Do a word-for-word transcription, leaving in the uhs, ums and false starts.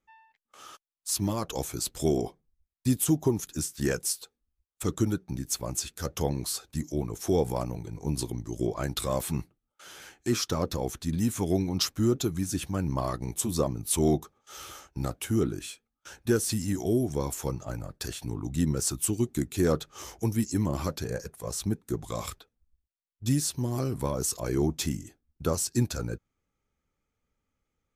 Smart Office Pro. Die Zukunft ist jetzt, verkündeten die zwanzig Kartons, die ohne Vorwarnung in unserem Büro eintrafen. Ich starrte auf die Lieferung und spürte, wie sich mein Magen zusammenzog. Natürlich. Der C E O war von einer Technologiemesse zurückgekehrt und wie immer hatte er etwas mitgebracht. Diesmal war es I O T, das Internet.